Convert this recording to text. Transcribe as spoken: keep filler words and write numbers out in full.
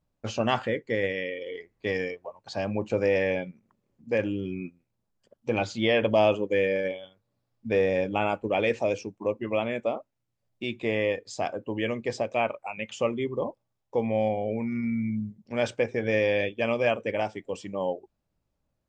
personaje que, que, bueno, que sabe mucho de, del- de las hierbas o de, de la naturaleza de su propio planeta y que sa- tuvieron que sacar anexo al libro como un- una especie de, ya no de arte gráfico, sino